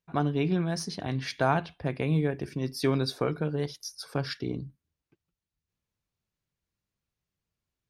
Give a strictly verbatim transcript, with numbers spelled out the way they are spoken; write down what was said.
Hat man regelmäßig einen Staat per gängiger Definition des Völkerrechts zu verstehen.